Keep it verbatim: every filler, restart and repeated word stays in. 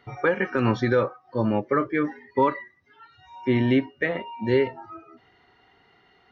Fue reconocido como propio por Filipe de